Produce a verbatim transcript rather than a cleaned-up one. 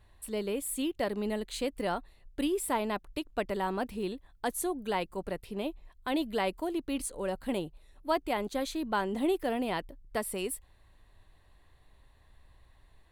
असलेले C terminal क्षेत्र presynaptic पटलामधील अचूक ग्लायकोप्रथिने आणि ग्लायकोलिपिड्स ओळखणे व त्यांच्याशी बांधणी करण्यात तसेच